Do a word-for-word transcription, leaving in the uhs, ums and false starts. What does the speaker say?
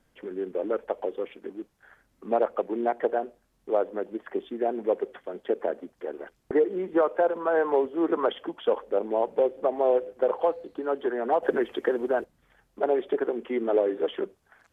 میلیون دلار تقاضا شده بود، مرا قبول نکردن و از مجلس کشیدن و به تفنگچه تهدید کردن. این زیادتر موضوع مشکوک ساخت در ما. باز به ما درخواستی که اینا جریانات نوشته کرده بودن، من نوشته کردم که ملاحظه شد